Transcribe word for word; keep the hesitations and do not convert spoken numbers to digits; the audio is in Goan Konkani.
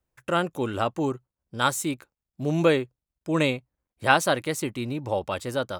महाराष्ट्रांत कोल्हापूर, नासीक, मुंबय, पुणे ह्या सारक्या सिटींनी भोंवपाचें जाता.